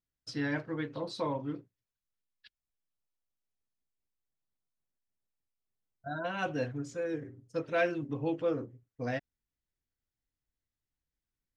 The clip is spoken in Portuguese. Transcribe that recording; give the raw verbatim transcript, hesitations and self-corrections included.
Se é aproveitar o sol, viu? Nada, você só traz roupa leve.